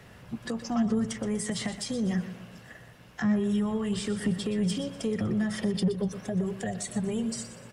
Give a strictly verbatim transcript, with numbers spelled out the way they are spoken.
Tô com dor de cabeça chatinha. Aí hoje eu fiquei o dia inteiro na frente do computador praticamente.